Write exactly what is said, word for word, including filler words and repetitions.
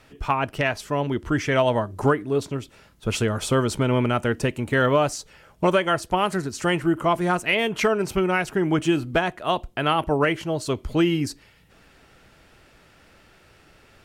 podcast from. We appreciate all of our great listeners, especially our servicemen and women out there taking care of us. I want to thank our sponsors at Strange Brew Coffee House and Churn and Spoon Ice Cream, which is back up and operational, so please